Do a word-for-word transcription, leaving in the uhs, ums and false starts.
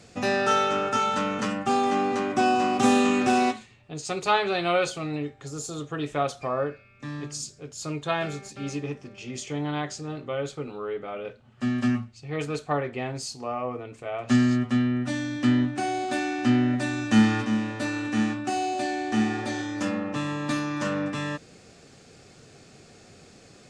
And sometimes I notice when, because this is a pretty fast part, it's it's sometimes it's easy to hit the G string on accident, but I just wouldn't worry about it. So here's this part again, slow and then fast.